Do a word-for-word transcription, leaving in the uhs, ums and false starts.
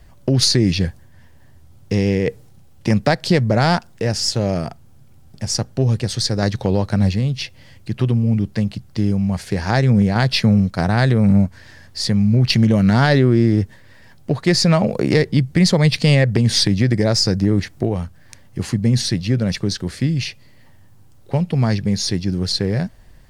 Ou seja, é, tentar quebrar essa, essa porra que a sociedade coloca na gente, que todo mundo tem que ter uma Ferrari, um iate, um caralho, um, ser multimilionário e... Porque senão... E, e principalmente quem é bem sucedido, e graças a Deus, porra, eu fui bem sucedido nas coisas que eu fiz. Quanto mais bem sucedido você é,